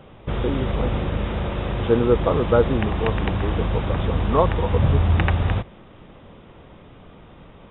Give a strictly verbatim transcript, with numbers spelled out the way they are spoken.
Je ne veux pas me baser uniquement sur les informations. Notre objectif